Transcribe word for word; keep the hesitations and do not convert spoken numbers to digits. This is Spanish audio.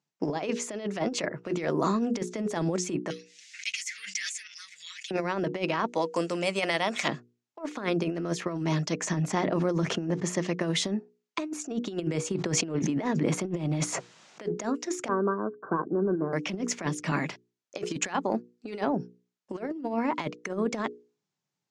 Life's an adventure with your long-distance amorcito. Because who doesn't love walking around the Big Apple con tu media naranja? Or finding the most romantic sunset overlooking the Pacific Ocean? And sneaking in besitos inolvidables in Venice. The Delta SkyMiles Platinum American Express card. If you travel, you know. Learn more at go dot